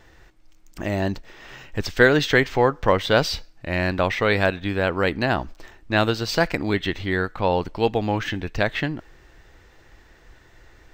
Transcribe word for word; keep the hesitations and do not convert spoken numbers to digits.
And it's a fairly straightforward process, and I'll show you how to do that right now. Now there's a second widget here called Global Motion Detection.